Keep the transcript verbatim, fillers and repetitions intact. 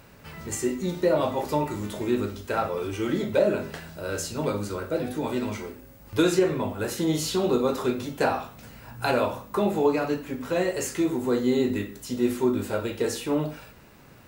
Mais c'est hyper important que vous trouviez votre guitare jolie, belle, euh, sinon bah, vous n'aurez pas du tout envie d'en jouer. Deuxièmement, la finition de votre guitare. Alors, quand vous regardez de plus près, est-ce que vous voyez des petits défauts de fabrication?